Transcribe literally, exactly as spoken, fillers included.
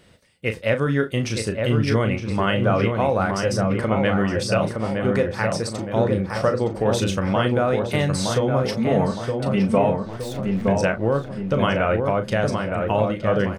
If ever you're interested ever in joining interested Mindvalley in All Access and become a member yourself, you'll get access to all the incredible courses from Mindvalley and so much more to be involved with at work, the Mindvalley podcast, and all the other